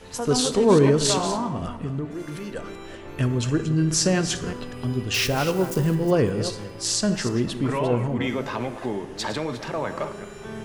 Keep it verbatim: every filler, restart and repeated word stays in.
It's the story of Sarama in the Rig Veda, and was written in Sanskrit under the shadow of the Himalayas centuries before Homer. 우리 이거 다 먹고 자전거도 타러 갈까?